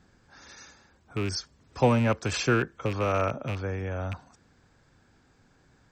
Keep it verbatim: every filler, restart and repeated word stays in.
who's pulling up the shirt of a of a uh,